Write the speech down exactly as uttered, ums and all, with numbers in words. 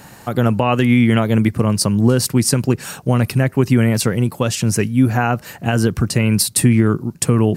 Not going to bother you. You're not going to be put on some list. We simply want to connect with you and answer any questions that you have as it pertains to your total